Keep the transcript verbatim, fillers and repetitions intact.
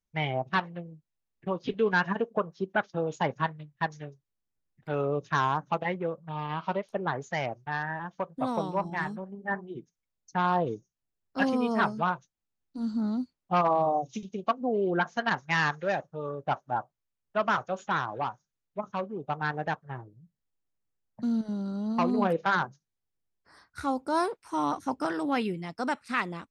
แหมพันหนึ่งเธอคิดดูนะถ้าทุกคนคิดแบบเธอใส่พันหนึ่งพันหนึ่งเธอคะเขาได้เยอะนะเขาได้เป็นหลายแสนนะคนหรต่อคนร่วมงานอนู่นนี่นั่นอีกใช่เแล้วทีนี้ถามออว่าอือฮึเออจริงๆต้องดูลักษณะงานด้วยอ่ะเธอกับแบบเจ้าบ่าวเจ้าสาวอ่ะว่าเขาอยู่ประมาณระดับไหนอืเขารวยมป่ะเขาก็พอเขาก็รวยอยู่นะก็แบบฐานะ